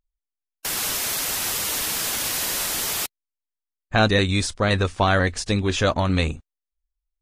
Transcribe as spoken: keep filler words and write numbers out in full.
How dare you spray the fire extinguisher on me?